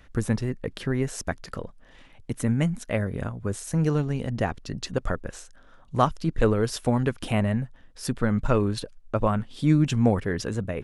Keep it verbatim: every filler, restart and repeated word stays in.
presented a curious spectacle. Its immense area was singularly adapted to the purpose. Lofty pillars formed of cannon, superimposed upon huge mortars as a base,